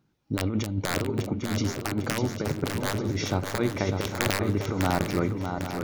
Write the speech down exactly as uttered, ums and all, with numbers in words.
La loĝantaro okupiĝis ankaŭ per bredado de ŝafoj kaj per faroj de fromaĝoj.